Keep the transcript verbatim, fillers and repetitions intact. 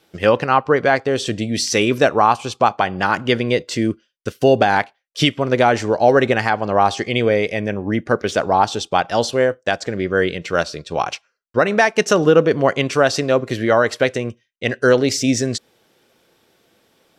Hill can operate back there. So do you save that roster spot by not giving it to the fullback, keep one of the guys you were already going to have on the roster anyway, and then repurpose that roster spot elsewhere? That's going to be very interesting to watch. Running back gets a little bit more interesting though, because we are expecting an early season